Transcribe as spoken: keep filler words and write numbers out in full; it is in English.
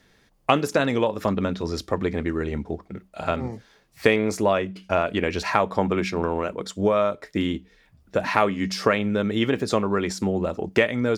understanding a lot of the fundamentals is probably going to be really important. Um, mm. Things like, uh, you know, just how convolutional neural networks work, the that how you train them, even if it's on a really small level, getting those